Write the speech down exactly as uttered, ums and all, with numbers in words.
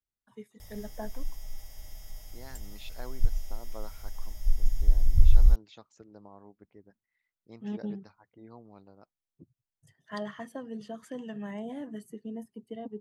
خفيف السَلّة بتاعته؟ يعني مش أوي بس ساعات باضحّكهم، بس يعني مش أنا الشخص اللي معروف بكده، أنتِ بقى إمم. بتضحّكيهم والّا لأ؟ على حسب الشخص اللي معايا، بس في ناس كتيرة